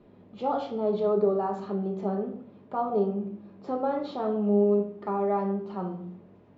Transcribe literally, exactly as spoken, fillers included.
George Nigel Douglas Hamilton Gao Ning Tharman Shanmugaratnam